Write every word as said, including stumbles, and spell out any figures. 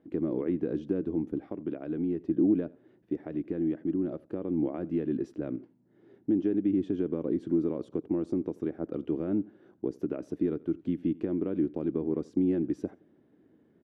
كما أعيد أجدادهم في الحرب العالمية الأولى في حال كانوا يحملون أفكارا معادية للإسلام. من جانبه شجب رئيس الوزراء سكوت موريسون تصريحات أردوغان، واستدعى السفير التركي في كامبرا ليطالبه رسميا بسحب